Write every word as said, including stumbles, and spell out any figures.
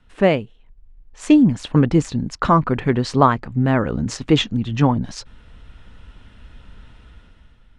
Faye, seeing us from a distance, conquered her dislike of Marilyn sufficiently to join us.